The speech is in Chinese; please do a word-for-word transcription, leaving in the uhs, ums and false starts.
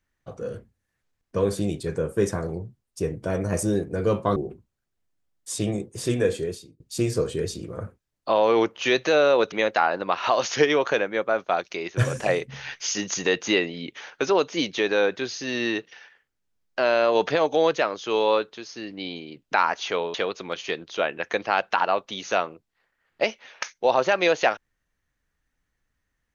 的东西，你觉得非常简单，还是能够帮助新新的学习、新手学习吗？哦，我觉得我没有打得那么好，所以我可能没有办法给什么太实质的建议。可是我自己觉得就是，呃，我朋友跟我讲说，就是你打球球怎么旋转，跟他打到地上，哎，我好像没有想